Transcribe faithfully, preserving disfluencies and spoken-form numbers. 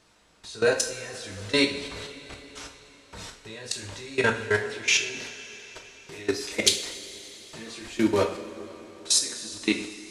So that's the answer D. The answer D on your answer sheet is eight. The answer to what? six is D.